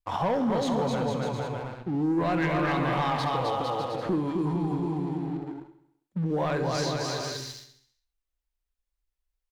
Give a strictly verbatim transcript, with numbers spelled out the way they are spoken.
homeless woman running around the hospital who was